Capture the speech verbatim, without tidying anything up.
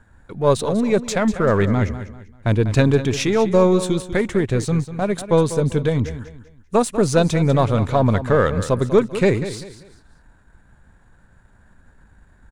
It was only a temporary measure, and intended to shield those whose patriotism had exposed them to danger, thus presenting the not uncommon occurrence of a good case